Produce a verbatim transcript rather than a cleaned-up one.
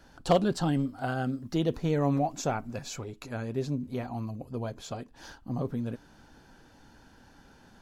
Toddler Time um, did appear on WhatsApp this week. Uh, it isn't yet on the, the website. I'm hoping that it